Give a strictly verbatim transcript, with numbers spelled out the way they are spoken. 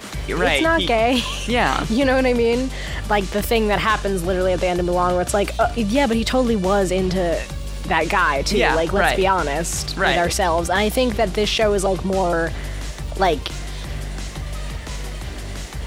Right. It's not he, gay. Yeah. You know what I mean? Like the thing that happens literally at the end of Mulan where it's like, uh, yeah, but he totally was into that guy too. Yeah, like, let's right. be honest right. with ourselves. And I think that this show is like more like